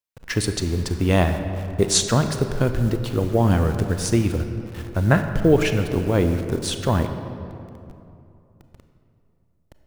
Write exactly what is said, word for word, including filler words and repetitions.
electricity into the air, it strikes the perpendicular wire of the receiver, and that portion of the wave that strikes